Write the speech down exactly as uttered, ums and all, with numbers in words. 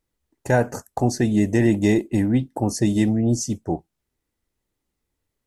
quatre conseillers délégués et huit conseillers municipaux.